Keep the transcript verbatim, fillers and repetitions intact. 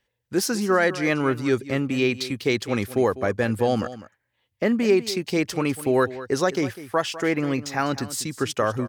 This is your I G N review of N B A two K twenty-four by Ben Vollmer. N B A two K twenty-four is like a frustratingly talented superstar who